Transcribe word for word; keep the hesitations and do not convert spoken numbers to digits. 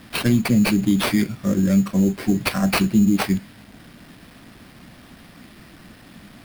非建制地区和人口普查指定地区。